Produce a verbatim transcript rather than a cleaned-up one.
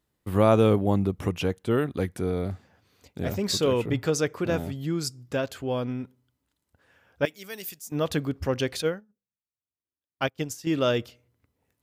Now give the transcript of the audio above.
rather want the projector, like the. Yeah, I think projector. so because I could have yeah. used that one. Like even if it's not a good projector, I can see like